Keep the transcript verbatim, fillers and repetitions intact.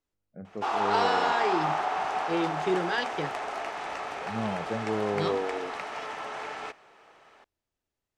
Entonces... ¡Ay! Eh, ¿Firomagia? No, tengo... ¿No?